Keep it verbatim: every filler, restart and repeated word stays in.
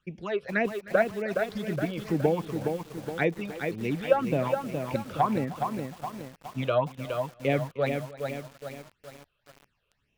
He plays, and that's, that's what I think he can be for both. For both, for both. I think I Le'Veon Bell can come in, come in, you know, you know, every, like, like, like, like,